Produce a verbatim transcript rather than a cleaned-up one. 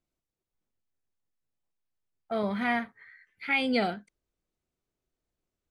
Ờ ha, hay nhở.